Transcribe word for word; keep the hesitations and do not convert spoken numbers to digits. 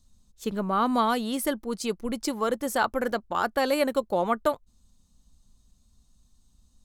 எங்க மாமா ஈசல் பூச்சிய புடிச்சு வறுத்து சாப்பிடறத பாத்தாலே எனக்கு கொமட்டும்.